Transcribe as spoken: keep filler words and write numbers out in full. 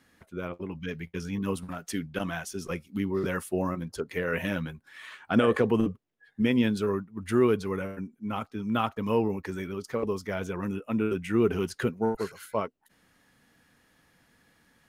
to that a little bit because he knows we're not two dumbasses. Like we were there for him and took care of him. And I know a couple of the minions or druids or whatever knocked him, knocked him over because they, those couple of those guys that were under, under the druid hoods couldn't work with the fuck.